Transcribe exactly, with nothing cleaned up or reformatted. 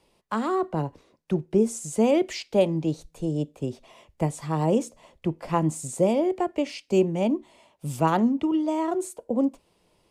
Aber du bist selbstständig tätig. Das heißt, du kannst selber bestimmen, wann du lernst und